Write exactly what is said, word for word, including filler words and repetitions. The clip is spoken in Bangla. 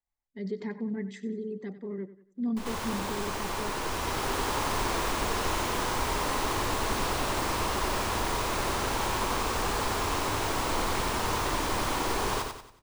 এই যে ঠাকুরমার ঝুলি, তারপর নন্টে ফন্টে, তারপর